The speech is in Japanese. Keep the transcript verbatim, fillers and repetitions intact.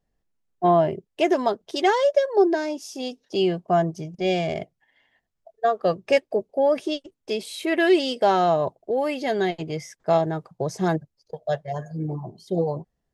はい。けど、ま、嫌いでもないしっていう感じで、なんか結構コーヒーって種類が多いじゃないですか。なんかこう産地とかで味もそう。